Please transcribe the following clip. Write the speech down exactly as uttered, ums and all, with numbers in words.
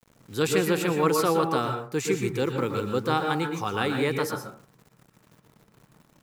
जशें जशें वर्सा वता तशी भितर प्रगल्भता आनी खोलाय येत आसा.